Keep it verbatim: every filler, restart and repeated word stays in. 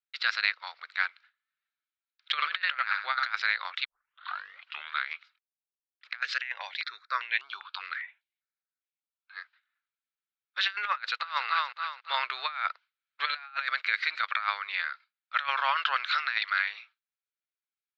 ที่จะแสดงออกเหมือนกันจนไม่ได้ตระหนักว่าการแสดงออกที่ตรงไหนการแสดงออกที่ถูกต้องนั้นอยู่ตรงไหนเพราะฉะนั้นเราอาจจะต้องมองดูว่าเวลาอะไรมันเกิดขึ้นกับเราเนี่ยเราร้อนรนข้างในไหม